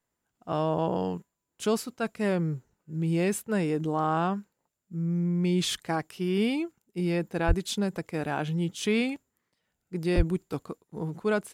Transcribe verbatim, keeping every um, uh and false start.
Čo sú také miestne jedlá? Myškaky je tradičné také rážniči, kde buď to kuracie